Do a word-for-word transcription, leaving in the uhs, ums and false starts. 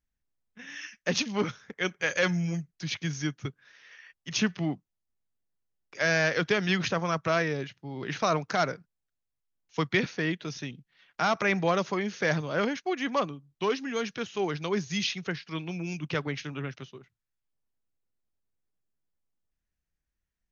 É tipo, eu- é, é muito esquisito. E tipo, é, eu tenho amigos que estavam na praia, tipo, eles falaram, cara, foi perfeito, assim. Ah, pra ir embora foi o inferno. Aí eu respondi, mano, dois milhões de pessoas, não existe infraestrutura no mundo que aguente dois milhões de pessoas.